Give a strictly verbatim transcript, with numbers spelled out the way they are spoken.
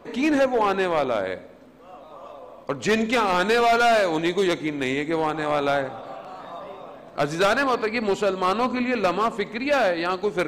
यकीन है वो आने वाला है, और जिनके आने वाला है उन्हीं को यकीन नहीं है कि वो आने वाला है। अजीज़ान मोहतरम, मुसलमानों के लिए लम्हा फिक्रिया है, यहाँ कोई